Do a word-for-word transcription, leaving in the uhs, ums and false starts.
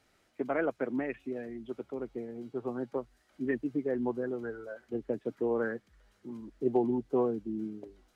che Barella per me sia il giocatore che in questo momento identifica il modello del, del calciatore mh, evoluto e di,